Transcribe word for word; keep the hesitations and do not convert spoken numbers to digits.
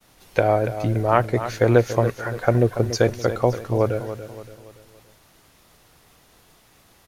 da die Marke Quelle von Arcando Concert verkauft wurde.